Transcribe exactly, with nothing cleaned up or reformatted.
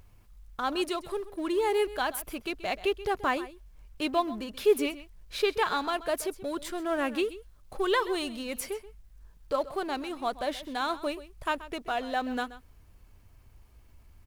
আমি যখন কুরিয়ারের কাছ থেকে প্যাকেটটা পাই এবং দেখি যে সেটা আমার কাছে পৌঁছানোর আগেই খোলা হয়ে গিয়েছে, তখন আমি হতাশ না হয়ে থাকতে পারলাম না।